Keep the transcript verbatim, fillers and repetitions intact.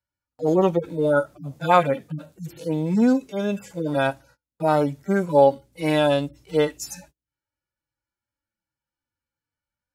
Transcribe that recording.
a little bit more about it. It's a new image format by Google, and it's